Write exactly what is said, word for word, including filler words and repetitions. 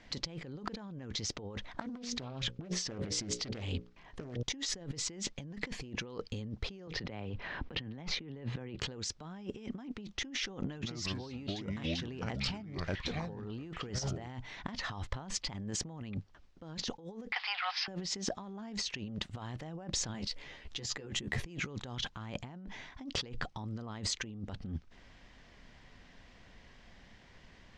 to take a look at our notice board, and we'll start with services today. There are two services in the cathedral in Peel today, but unless you live very close by, it might be too short notice, notice for you to actually attend, attend the Choral Eucharist there at half past ten this morning. But all the cathedral services are live streamed via their website. Just go to cathedral dot I M and click on the live stream button.